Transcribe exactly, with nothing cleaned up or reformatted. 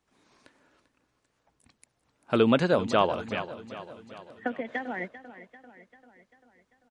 Hello မထက်တောင်ကြားပါလားခင်ဗျာဟုတ်ကဲ့ကြားပါတယ်ကြားပါတယ်ကြားပါတယ်ကြားပါတယ်